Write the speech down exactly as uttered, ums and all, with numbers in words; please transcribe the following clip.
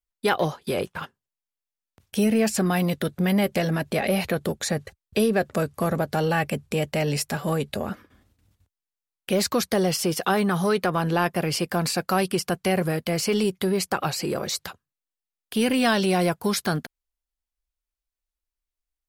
ja ohjeita. Kirjassa mainitut menetelmät ja ehdotukset eivät voi korvata lääketieteellistä hoitoa. Keskustele siis aina hoitavan lääkärisi kanssa kaikista terveyteesi liittyvistä asioista. Kirjailija ja kustantaja